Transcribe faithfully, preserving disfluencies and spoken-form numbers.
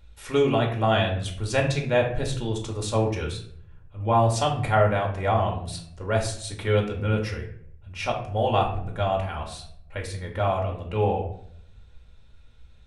flew like lions, presenting their pistols to the soldiers, and while some carried out the arms, the rest secured the military and shut them all up in the guardhouse, placing a guard on the door.